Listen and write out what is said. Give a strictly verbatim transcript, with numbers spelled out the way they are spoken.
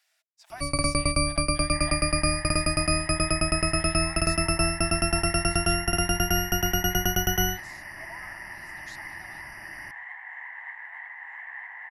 Suffice it to say, it's been a very tough